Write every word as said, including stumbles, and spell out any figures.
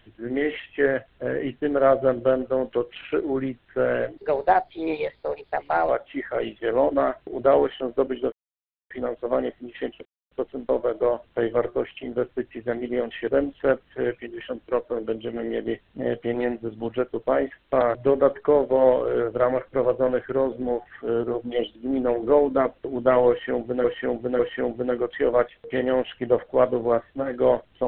w mieście i tym razem będą to trzy ulice Gaudacji. Jest to ulica mała, cicha i zielona. Udało się zdobyć dofinansowanie pięćdziesiąt procent do tej wartości inwestycji za milion siedemset. pięćdziesiąt procent będziemy mieli pieniędzy z budżetu państwa. Dodatkowo w ramach prowadzonych rozmów również z gminą Gołda udało się, się, się wynegocjować pieniążki do wkładu własnego. Są